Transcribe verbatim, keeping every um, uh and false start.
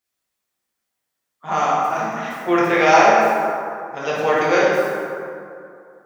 हाँ, पुर्तगाल मतलब पोर्टुगल।